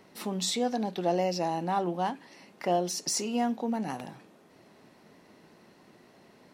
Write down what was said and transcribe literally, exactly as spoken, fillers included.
funció de naturalesa anàloga que els sigui encomanada.